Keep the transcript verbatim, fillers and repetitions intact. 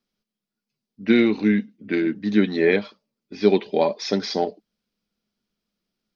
deux rue de Billonnière, zéro trois, cinq cents